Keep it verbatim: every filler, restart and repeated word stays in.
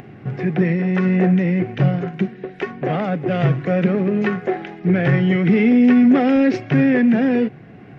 देने का वादा करो, मैं यूं ही मस्त न